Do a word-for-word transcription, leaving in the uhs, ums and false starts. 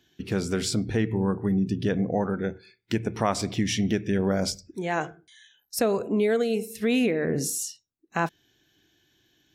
because there's some paperwork we need to get in order to get the prosecution, get the arrest. Yeah. So nearly three years after